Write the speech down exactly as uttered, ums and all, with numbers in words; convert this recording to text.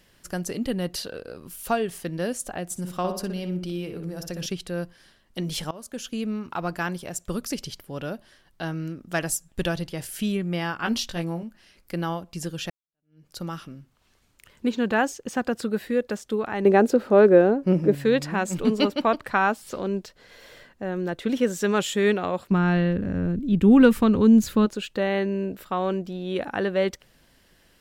das ganze Internet äh, voll findest, als eine, eine Frau, Frau zu nehmen, die irgendwie aus der Geschichte nicht rausgeschrieben, aber gar nicht erst berücksichtigt wurde, ähm, weil das bedeutet ja viel mehr Anstrengung, genau diese Recherche zu machen. Nicht nur das, es hat dazu geführt, dass du eine ganze Folge mhm. gefüllt hast unseres Podcasts und ähm, natürlich ist es immer schön, auch mal äh, Idole von uns vorzustellen, Frauen, die alle Welt